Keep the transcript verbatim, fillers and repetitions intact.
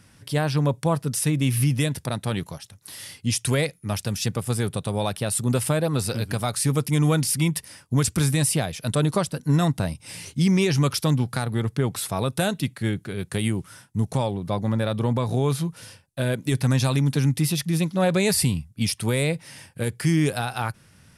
que haja uma porta de saída evidente para António Costa. Isto é, nós estamos sempre a fazer o Totobola aqui à segunda-feira, mas uhum. a Cavaco Silva tinha no ano seguinte umas presidenciais. António Costa não tem. E mesmo a questão do cargo europeu que se fala tanto e que, que caiu no colo, de alguma maneira, a Durão Barroso, uh, eu também já li muitas notícias que dizem que não é bem assim. Isto é, uh, que há... há